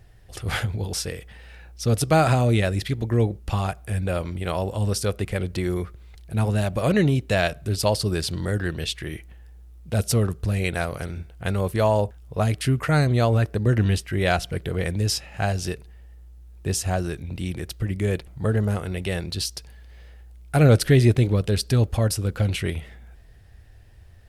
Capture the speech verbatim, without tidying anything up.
we'll see. So it's about how, yeah, these people grow pot and, um, you know, all, all the stuff they kind of do and all that. But underneath that, there's also this murder mystery that's sort of playing out. And I know if y'all like true crime, y'all like the murder mystery aspect of it. And this has it. This has it indeed. It's pretty good. Murder Mountain, again, just, I don't know. It's crazy to think about. There's still parts of the country